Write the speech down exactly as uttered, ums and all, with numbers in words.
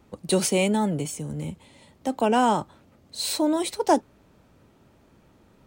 女性なんですよね。だからその人たち